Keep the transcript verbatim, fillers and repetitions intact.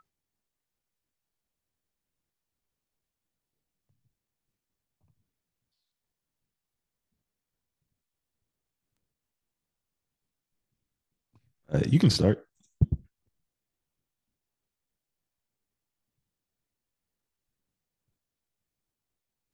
Uh, you can start.